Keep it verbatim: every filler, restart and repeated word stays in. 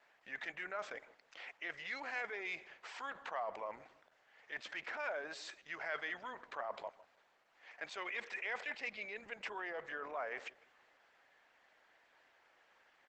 you can do nothing. If you have a fruit problem, it's because you have a root problem. And so if after taking inventory of your life,